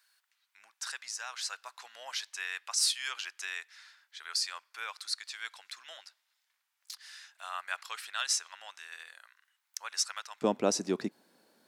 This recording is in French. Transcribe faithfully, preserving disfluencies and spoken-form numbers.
mood très bizarre, je savais pas comment, j'étais pas sûr, j'étais, j'avais aussi un peur, tout ce que tu veux, comme tout le monde. Euh, mais après au final, c'est vraiment des, ouais, de se remettre un peu en place et dire ok,